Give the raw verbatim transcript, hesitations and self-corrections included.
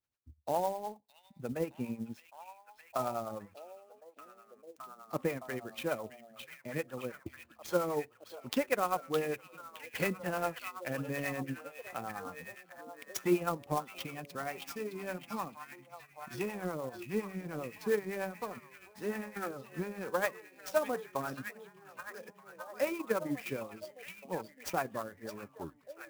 all the makings of a fan favorite show, and it delivered. So we kick it off with Penta, and then um, C M Punk chants, right? C M Punk, zero, zero, C M Punk, zero, zero, right? So much fun. A E W shows, well, sidebar here real quick.